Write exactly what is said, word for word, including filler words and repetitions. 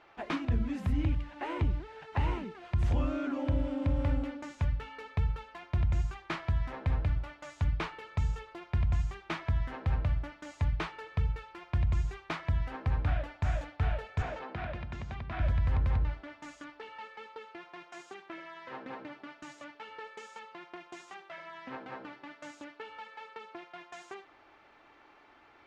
Une musique, hey, hey, frelon.